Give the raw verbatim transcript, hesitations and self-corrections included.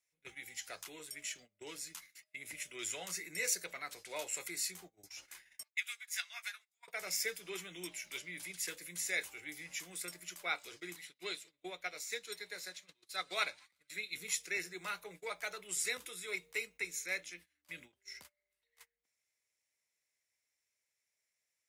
dois mil e vinte, quatorze, vinte e um, doze e em vinte e dois, onze. E nesse campeonato atual só fez cinco gols. Em dois mil e dezenove era um gol a cada cento e dois minutos. dois mil e vinte, cento e vinte e sete. dois mil e vinte e um, cento e vinte e quatro. dois mil e vinte e dois, um gol a cada cento e oitenta e sete minutos. Agora, em vinte e três, ele marca um gol a cada duzentos e oitenta e sete minutos.